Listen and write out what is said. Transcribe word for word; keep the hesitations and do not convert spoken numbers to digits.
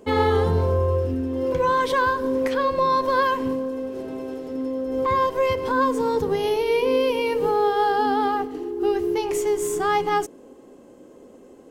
Raja, come over, every puzzled weaver who thinks his scythe has